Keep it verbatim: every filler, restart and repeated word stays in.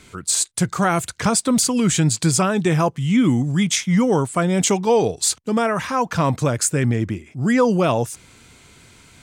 to craft custom solutions designed to help you reach your financial goals, no matter how complex they may be. Real Wealth